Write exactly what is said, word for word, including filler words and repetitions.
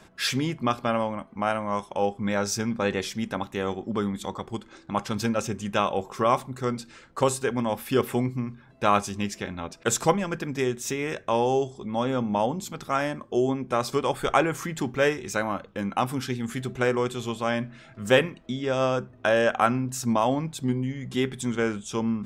Schmied macht meiner Meinung nach auch mehr Sinn, weil der Schmied, da macht ihr eure Uber-Units auch kaputt. Da macht schon Sinn, dass ihr die da auch craften könnt. Kostet immer noch vier Funken, da hat sich nichts geändert. Es kommen ja mit dem D L C auch neue Mounts mit rein und das wird auch für alle Free-to-Play, ich sag mal in Anführungsstrichen Free-to-Play-Leute so sein, wenn ihr äh, ans Mount-Menü geht, beziehungsweise zum